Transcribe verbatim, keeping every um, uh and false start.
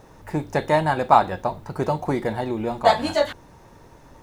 คือจะแก้นานหรือเปล่าเดี๋ยวต้องคือต้องคุยกันให้รู้เรื่องก่อนแต่พี่จะ